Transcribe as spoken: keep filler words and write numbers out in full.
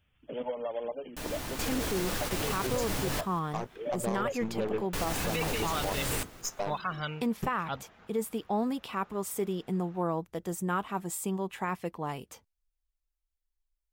Thimphu, the capital of Bhutan, is not your typical bustling metropolis. In fact, it is the only capital city in the world that does not have a single traffic light.